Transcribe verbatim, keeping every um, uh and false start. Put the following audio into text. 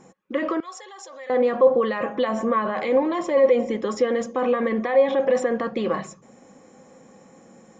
Reconoce la soberanía popular plasmada en una serie de instituciones parlamentarias representativas.